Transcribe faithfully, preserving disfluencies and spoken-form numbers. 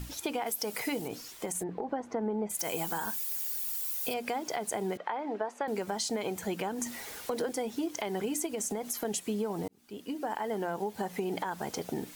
Wichtiger als der König, dessen oberster Minister er war. Er galt als ein mit allen Wassern gewaschener Intrigant und unterhielt ein riesiges Netz von Spionen, die überall in Europa für ihn arbeiteten.